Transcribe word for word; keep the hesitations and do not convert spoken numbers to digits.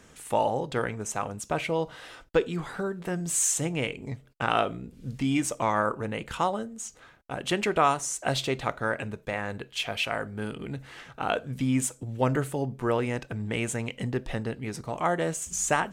fall during the Samhain special, but you heard them singing. Um, these are Renee Collins, uh, Ginger Doss, S J Tucker, and the band Cheshire Moon. Uh, these wonderful, brilliant, amazing, independent musical artists sat